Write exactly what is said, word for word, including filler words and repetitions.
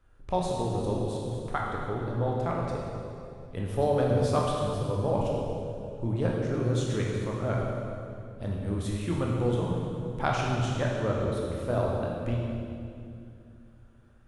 Possible results of practical immortality, informing the substance of a mortal, who yet drew her strength from earth, and in whose human bosom passions yet rose and fell and beat.